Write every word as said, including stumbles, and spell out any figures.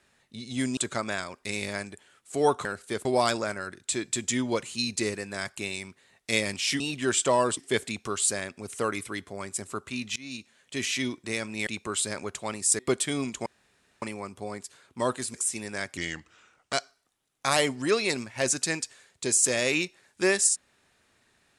you need to come out. And for Kawhi Leonard to, to do what he did in that game and shoot, need your stars fifty percent with thirty-three points, and for P G to shoot damn near fifty percent with twenty-six, Batum twenty-one points, Marcus sixteen in that game. I, I really am hesitant to say this,